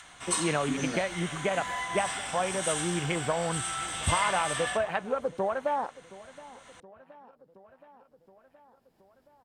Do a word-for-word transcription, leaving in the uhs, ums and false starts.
You know, you can get you can get a guest fighter to read his own part out of it. But have you ever thought of that?